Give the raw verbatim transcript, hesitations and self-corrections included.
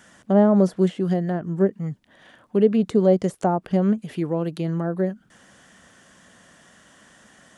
But I almost wish you had not written. Would it be too late to stop him if you wrote again, Margaret?